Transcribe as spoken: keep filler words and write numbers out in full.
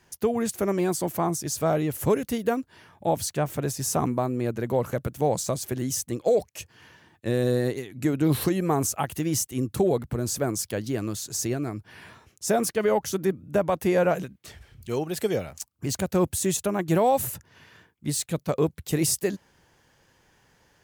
Historiskt fenomen som fanns i Sverige förr i tiden avskaffades i samband med regalskeppet Vasas förlisning och eh, Gudrun Schymans aktivistintåg på den svenska genusscenen. Sen ska vi också debattera... Jo, det ska vi göra. Vi ska ta upp systrarna Graf. Vi ska ta upp Christer